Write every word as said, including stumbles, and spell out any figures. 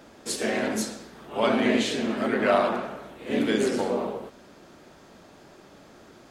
Stands one nation under God, indivisible,